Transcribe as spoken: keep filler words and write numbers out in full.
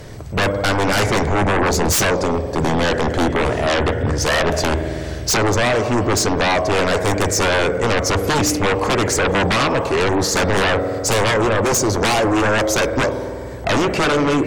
But, I mean, I think Hoover was insulting to the American people and arrogant in his attitude. So there's a lot of hubris involved here, and I think it's a, you know, it's a feast for critics of Obamacare who suddenly are saying, oh, you know, this is why we are upset. Look, are you kidding me?